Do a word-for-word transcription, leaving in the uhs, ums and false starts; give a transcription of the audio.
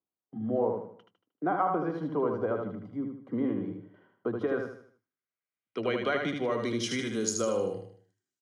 more, not opposition towards the L G B T Q community, but just the way black people are being treated as though